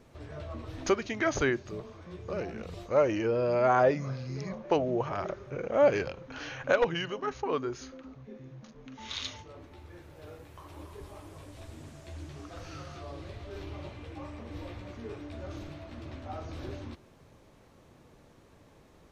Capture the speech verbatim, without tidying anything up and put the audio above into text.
Todo King aceito. Aí, ó. Aí, aí, porra. Aí, ó. É horrível, mas foda-se.